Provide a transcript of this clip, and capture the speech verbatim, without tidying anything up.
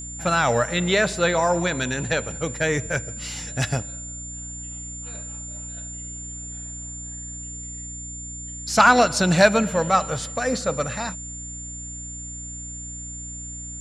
an hour. And yes, they are women in heaven, okay? Silence in heaven for about the space of a half.